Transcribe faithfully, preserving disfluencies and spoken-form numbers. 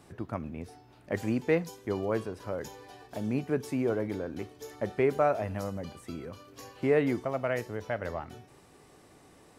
to companies. At RePay, your voice is heard. I meet with C E O regularly. At PayPal, I never met the C E O. Here you collaborate with everyone.